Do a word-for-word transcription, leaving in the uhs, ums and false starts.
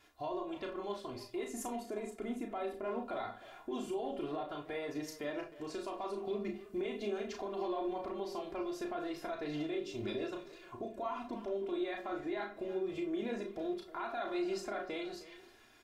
rola muitas promoções. Esses são os três principais para lucrar. Os outros, Latam Pass, Esfera, você só faz o clube mediante quando rolar alguma promoção para você fazer a estratégia direitinho, beleza? O quarto ponto aí é fazer acúmulo de milhas e pontos através de estratégias